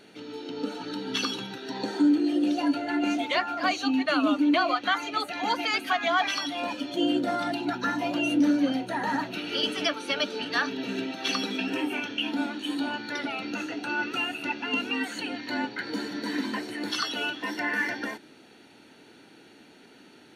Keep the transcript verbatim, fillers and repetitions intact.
海賊団は皆私の統制下にある。いつでも攻めてみな。